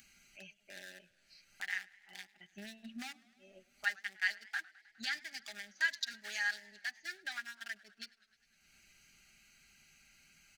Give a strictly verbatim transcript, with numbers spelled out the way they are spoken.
este, para, para, para sí mismo, eh, cuál sankalpa. Y antes de comenzar, yo les voy a dar la indicación, lo van a repetir